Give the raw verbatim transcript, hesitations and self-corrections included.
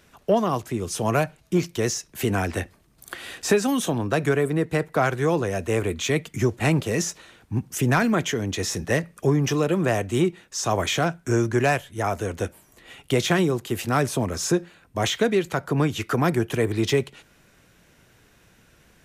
on altı yıl sonra ilk kez finalde. Sezon sonunda görevini Pep Guardiola'ya devredecek Jupp Heynckes, final maçı öncesinde oyuncuların verdiği savaşa övgüler yağdırdı. Geçen yılki final sonrası başka bir takımı yıkıma götürebilecek